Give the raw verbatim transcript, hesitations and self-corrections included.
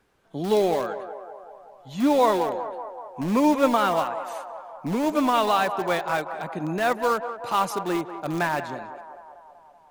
Lord, your Lord, move in my life. Move in my life the way I, I could never possibly imagine.